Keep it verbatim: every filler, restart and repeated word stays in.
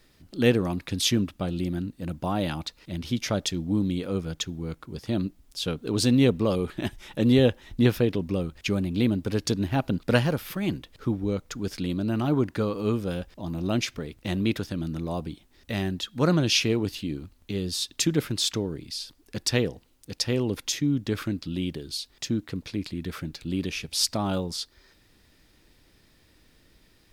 later on consumed by Lehman in a buyout, and he tried to woo me over to work with him. So it was a near blow, a near near fatal blow, joining Lehman, but it didn't happen. But I had a friend who worked with Lehman, and I would go over on a lunch break and meet with him in the lobby. And what I'm going to share with you is two different stories, a tale, a tale of two different leaders, two completely different leadership styles.